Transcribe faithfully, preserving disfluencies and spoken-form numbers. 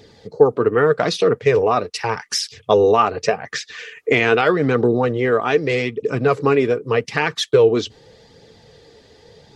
in corporate America, I started paying a lot of tax, a lot of tax. And I remember one year I made enough money that my tax bill was